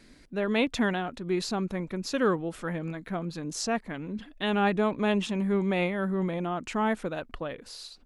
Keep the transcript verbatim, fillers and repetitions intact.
There may turn out to be something considerable for him that comes in second, and I don't mention who may or who may not try for that place.